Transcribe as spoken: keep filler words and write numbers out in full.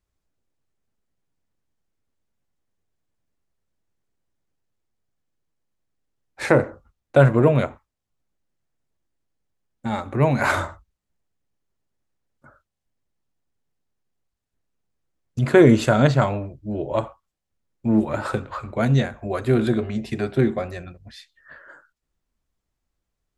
是，但是不重要啊，不重要。你可以想一想我，我很很关键，我就是这个谜题的最关键的东西。